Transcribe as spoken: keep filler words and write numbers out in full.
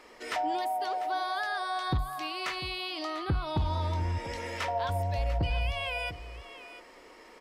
No es tan fácil, no. Has perdido.